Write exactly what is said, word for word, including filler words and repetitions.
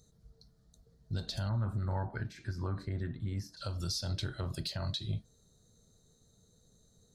The town of Norwich is located east of the center of the county.